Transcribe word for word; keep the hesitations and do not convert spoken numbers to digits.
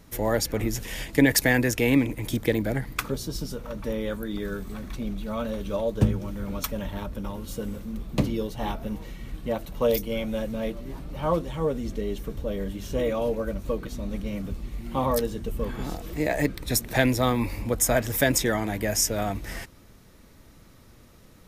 for us, but he's going to expand his game and, and keep getting better. Chris, this is a day every year, your teams, you're on edge all day wondering what's going to happen. All of a sudden deals happen. You have to play a game that night. How are, how are these days for players? You say, oh, we're going to focus on the game, but how hard is it to focus? Uh, yeah, it just depends on what side of the fence you're on, I guess. Um,